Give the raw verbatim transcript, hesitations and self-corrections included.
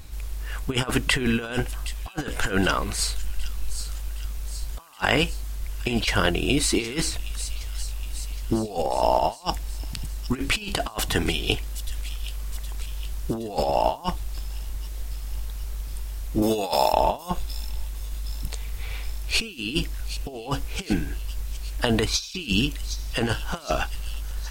we have to learn other pronouns. I in Chinese is 我. Repeat after me. 我我 He or him and she and her